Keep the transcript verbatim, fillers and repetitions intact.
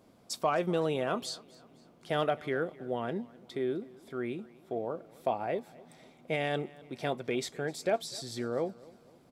It's five milliamps. Count up here, one, two, three, four, five. And we count the base current steps. This is zero,